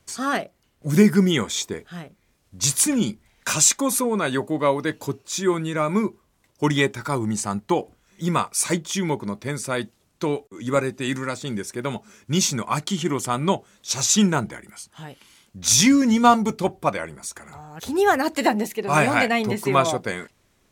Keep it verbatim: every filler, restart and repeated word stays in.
はい、腕組みをして、はい、実に賢そうな横顔でこっちを睨む堀江貴文さんと、今最注目の天才と言われているらしいんですけども、西野昭弘さんの写真なんであります、はい、じゅうにまんぶ突破でありますから。あ、気にはなってたんですけど、はいはい、読んでないんですよ。徳間書店